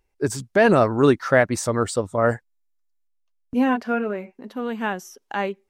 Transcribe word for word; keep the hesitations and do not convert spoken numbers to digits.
it's been a really crappy summer so far. Yeah, totally. It totally has. I